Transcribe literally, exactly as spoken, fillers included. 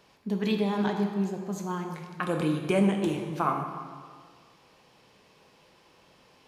Dobrý den a děkuji za pozvání. A dobrý den i vám.